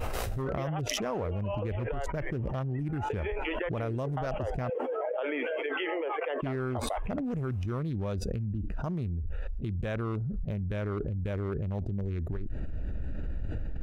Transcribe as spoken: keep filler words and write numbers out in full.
her on the show. I wanted to get her perspective on leadership. What I love about this conversation, here's kind of what her journey was in becoming a better and better and better and ultimately a great